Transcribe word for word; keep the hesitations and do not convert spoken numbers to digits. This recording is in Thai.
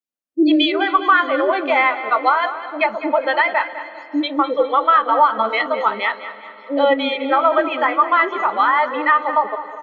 ยินดีด้วยมากๆเลยนะเว้ยแกแบบว่าแกสองคนจะได้แบบมีความสุขมากๆแล้วอะตอนเนี้ยจังหวะเนี้ยเออดีแล้วเราก็ดีใจมากๆที่แบบว่านีน่าเขาตอบตก